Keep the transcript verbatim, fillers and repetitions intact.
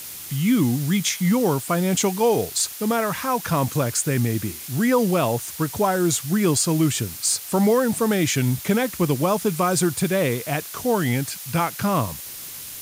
you reach your financial goals, no matter how complex they may be. Real wealth requires real solutions. For more information, connect with a wealth advisor today at Corient dot com.